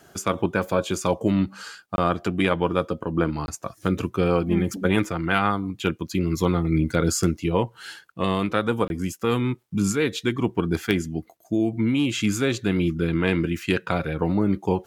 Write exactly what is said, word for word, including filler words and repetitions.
s-ar putea face sau cum ar trebui abordată problema asta. Pentru că din experiența mea, cel puțin în zona în care sunt eu, într-adevăr există zeci de grupuri de Facebook cu mii și zeci de mii de membri fiecare, români,